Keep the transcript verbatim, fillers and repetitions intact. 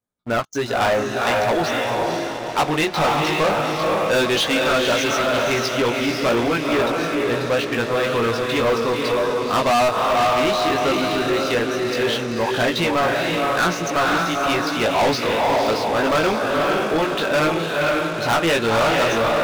merkt sich ein, ein tausend Abonnenten äh, geschrieben hat, dass es in der P S vier auf jeden Fall holen wird, wenn zum Beispiel das neue Call of Duty rauskommt. Aber für mich ist das natürlich jetzt inzwischen noch kein Thema. Erstens mal muss die P S vier rauskommen, das ist meine Meinung. Und ähm, ich habe ja gehört, dass